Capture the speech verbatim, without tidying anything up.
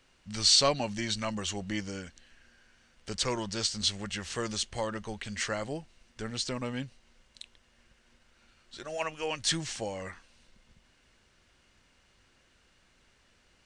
the sum of these numbers will be the the total distance of which your furthest particle can travel. Do you understand what I mean? So you don't want them going too far.